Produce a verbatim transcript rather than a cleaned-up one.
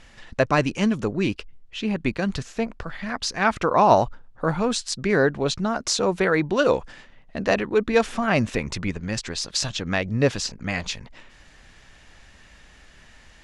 that by the end of the week she had begun to think perhaps, after all, her host's beard was not so very blue, and that it would be a fine thing to be the mistress of such a magnificent mansion.